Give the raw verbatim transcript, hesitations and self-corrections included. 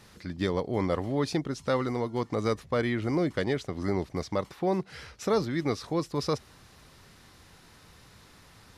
Дело Honor восемь, представленного год назад в Париже. Ну и, конечно, взглянув на смартфон, сразу видно сходство со